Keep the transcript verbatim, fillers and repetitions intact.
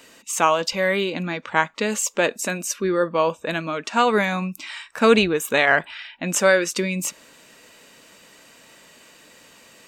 solitary in my practice, but since we were both in a motel room, Cody was there. And so I was doing some